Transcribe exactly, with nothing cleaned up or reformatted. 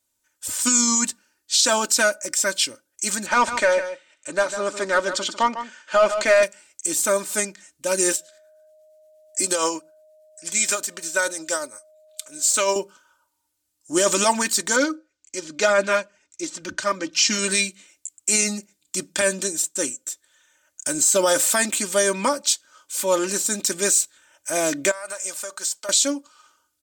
food, shelter, et cetera. Even healthcare, and that's another thing I haven't touched upon. Healthcare is something that is, you know, leads up to be designed in Ghana. And so we have a long way to go if Ghana is to become a truly independent state. And so I thank you very much for listening to this uh, Ghana in Focus special.